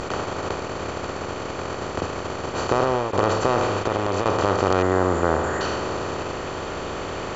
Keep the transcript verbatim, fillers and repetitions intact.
старого образца тормоза трактора м г